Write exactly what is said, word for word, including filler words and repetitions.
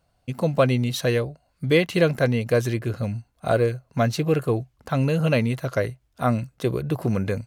कम्पानिनि सायाव बे थिरांथानि गाज्रि गोहोम आरो मानसिफोरखौ थांनो होनायनि थाखाय आं जोबोद दुखु मोनदों।